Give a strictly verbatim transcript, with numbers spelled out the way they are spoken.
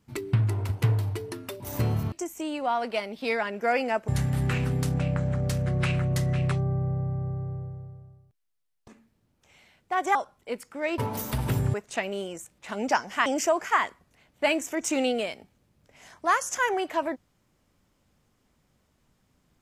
To see you all again here on Growing Up. It's great with Chinese. 成长汉，欢迎收看。Thanks for tuning in. Last time we covered